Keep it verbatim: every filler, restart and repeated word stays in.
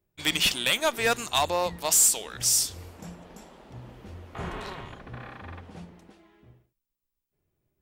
Ein wenig länger werden, aber was soll's.